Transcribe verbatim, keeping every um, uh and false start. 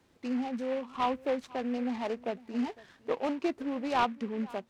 हैं जो house search करने में हेल्प करती हैं, तो उनके थ्रू भी आप ढूंढ सकते हैं।